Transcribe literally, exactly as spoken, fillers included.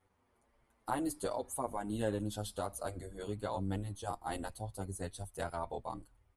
Eines der Opfer war niederländischer Staatsangehöriger und Manager einer Tochtergesellschaft der Rabobank.